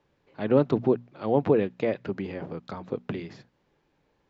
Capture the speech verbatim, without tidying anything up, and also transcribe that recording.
I don't want to put I won't put a cat to be have a comfort place